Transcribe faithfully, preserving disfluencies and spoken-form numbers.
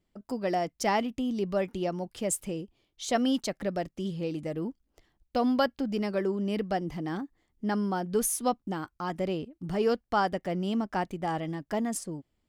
ಹಕ್ಕುಗಳ ಚಾರಿಟಿ ಲಿಬರ್ಟಿಯ ಮುಖ್ಯಸ್ಥೆ ಶಮಿ ಚಕ್ರಬರ್ತಿ ಹೇಳಿದರು, ತೊಂಬತ್ತು ದಿನಗಳು ನಿರ್ಬಂಧನ, ನಮ್ಮ ದುಃಸ್ವಪ್ನ ಆದರೆ ಭಯೋತ್ಪಾದಕ ನೇಮಕಾತಿದಾರನ ಕನಸು.